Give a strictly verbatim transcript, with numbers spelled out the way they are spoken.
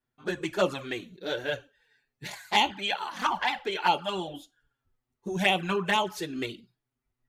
because of me. Uh, happy, how happy are those who have no doubts in me?